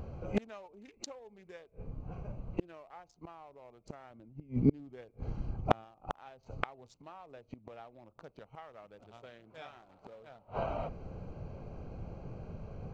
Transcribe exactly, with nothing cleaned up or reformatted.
you know, he told me that, you know, I smiled all the time, and he knew that uh, I, I will smile at you, but I want to cut your heart out at the uh-huh. same time. So. Yeah.